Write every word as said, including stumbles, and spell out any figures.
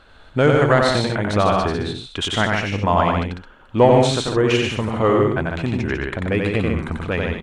No harassing anxieties, distraction of mind, long separation from home and kindred can make him complain.